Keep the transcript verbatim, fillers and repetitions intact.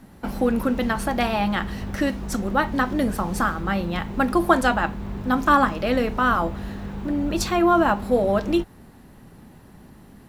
คุณคุณเป็นนักแสดงอ่ะคือสมมติว่านับหนึ่งสองสามมาอย่างเงี้ยมันก็ควรจะแบบน้ำตาไหลได้เลยเปล่ามันไม่ใช่ว่าแบบโหนี่